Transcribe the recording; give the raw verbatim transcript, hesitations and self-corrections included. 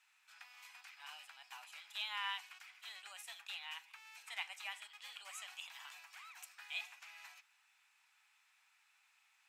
然后什么倒悬天啊、日落圣殿啊，这两个居然是日落圣殿啊！哎，